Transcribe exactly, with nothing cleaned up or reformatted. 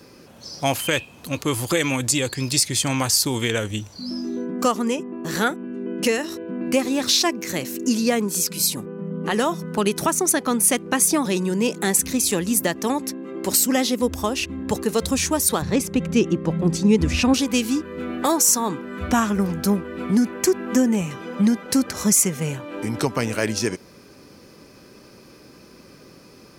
En fait, on peut vraiment dire qu'une discussion m'a sauvé la vie. Cornée, rein, cœur, derrière chaque greffe, il y a une discussion. Alors, pour les trois cent cinquante-sept patients réunionnais inscrits sur liste d'attente, pour soulager vos proches, pour que votre choix soit respecté et pour continuer de changer des vies, ensemble, parlons donc. Nous toutes donnèrent, nous toutes recevèrent. Une campagne réalisée avec